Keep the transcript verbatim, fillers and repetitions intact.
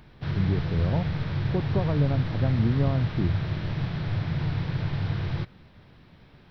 준비했어요. 꽃과 관련한 가장 유명한 시.